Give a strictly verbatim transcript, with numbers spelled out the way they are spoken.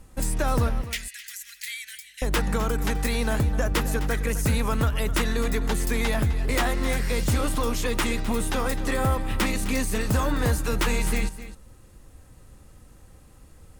Стало. Этот город витрина, да тут все так красиво, но эти люди пустые. Я не хочу слушать их пустой трёп. Виски со льдом вместо тысяч.